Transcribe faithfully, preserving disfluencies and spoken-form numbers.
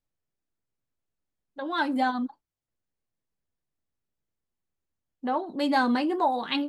Đúng rồi, giờ đúng, bây giờ mấy cái bộ anh